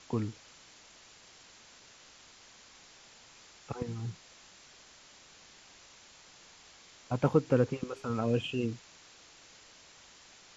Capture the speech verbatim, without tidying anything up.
كله. ايوه، هتاخد تلاتين مثلا او عشرين.